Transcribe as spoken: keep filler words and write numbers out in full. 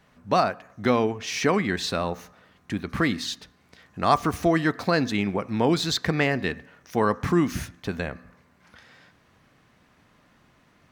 But go, show yourself to the priest, and offer for your cleansing what Moses commanded for a proof to them.